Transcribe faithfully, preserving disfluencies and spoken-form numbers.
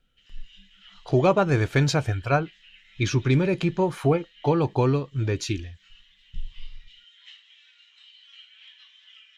Jugaba de defensa central y su primer equipo fue Colo-Colo de Chile.